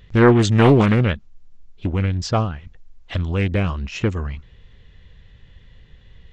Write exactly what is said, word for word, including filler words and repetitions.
There was no one in it. He went inside and lay down shivering.